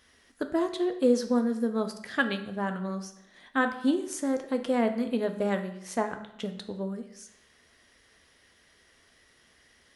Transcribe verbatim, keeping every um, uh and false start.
The badger is one of the most cunning of animals, and he said again in a very sad, gentle voice,